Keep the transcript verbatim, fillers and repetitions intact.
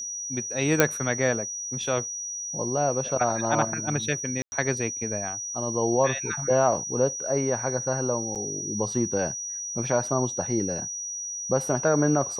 بتأيدك في مجالك مش اكتر. والله يا باشا انا انا انا شايف ان حاجه زي كده يعني. انا دورت وبتاع ولقيت اي حاجه سهله و- وبسيطه يعني. مفيش حاجه اسمها مستحيله يعني، بس محتاجه منك